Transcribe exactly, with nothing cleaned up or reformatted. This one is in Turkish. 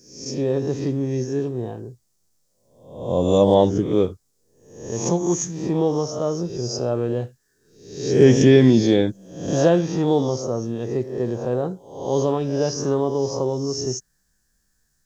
Evde filmimi izlerim yani. Allah mantıklı. E, çok uç bir film olması lazım ki mesela böyle. Ekleyemeyeceğin. Güzel bir film olması lazım, efektleri falan. O zaman gider sinemada o salonda ses